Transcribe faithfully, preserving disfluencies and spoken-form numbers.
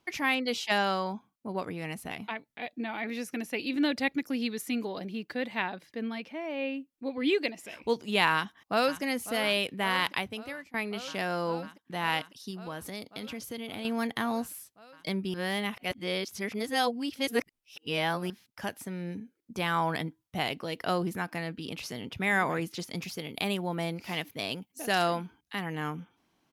We're trying to show. Well, what were you going to say? I, I, no, I was just going to say, even though technically he was single and he could have been like, hey, what were you going to say? Well, yeah. Well, I was going to say oh, that oh, I think oh, they were trying to show oh, that he oh, wasn't oh, interested in anyone else. And being we physically cuts him down and peg like, oh, he's not going to be interested in Tamara or he's just interested in any woman kind of thing. That's so true. I don't know.